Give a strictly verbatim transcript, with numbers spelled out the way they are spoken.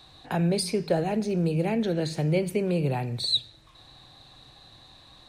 amb més ciutadans immigrants o descendents d'immigrants.